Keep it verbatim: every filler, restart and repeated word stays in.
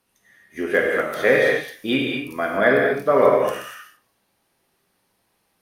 Josep Francesc i Manuel d'Alòs.